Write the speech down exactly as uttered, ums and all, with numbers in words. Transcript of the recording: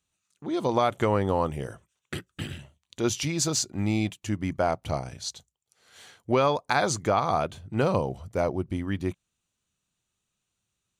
we have a lot going on here. Does Jesus need to be baptized? Well, as God, no, that would be ridiculous.